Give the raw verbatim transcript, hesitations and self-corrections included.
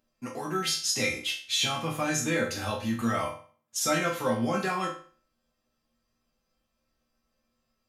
An orders stage. Shopify's there to help you grow. Sign up for a one dollar